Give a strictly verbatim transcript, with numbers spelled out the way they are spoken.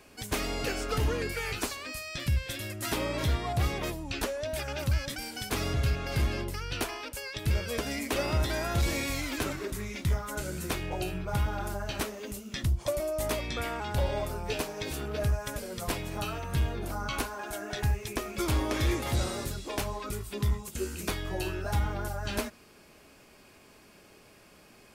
It's the remix. Oh, yeah. Luckily gonna be, luckily gonna be, oh my, oh my. All the days are at an all-time high. Ooh, some important food to keep cold life.